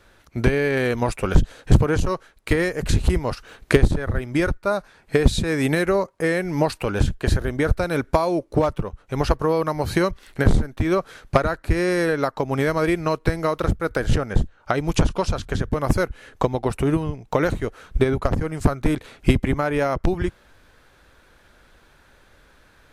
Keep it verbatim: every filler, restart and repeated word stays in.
de Móstoles. Es por eso que exigimos que se reinvierta ese dinero en Móstoles, que se reinvierta en el P A U cuatro. Hemos aprobado una moción en ese sentido para que la Comunidad de Madrid no tenga otras pretensiones. Hay muchas cosas que se pueden hacer, como construir un colegio de educación infantil y primaria pública,